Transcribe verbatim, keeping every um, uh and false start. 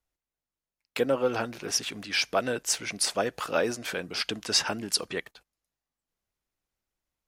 Generell handelt es sich um die Spanne zwischen zwei Preisen für ein bestimmtes Handelsobjekt.